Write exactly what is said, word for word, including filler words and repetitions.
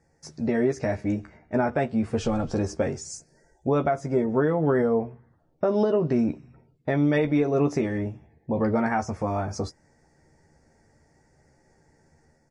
Darius Caffey, and I thank you for showing up to this space. We're about to get real, real, a little deep, and maybe a little teary, but we're going to have some fun. So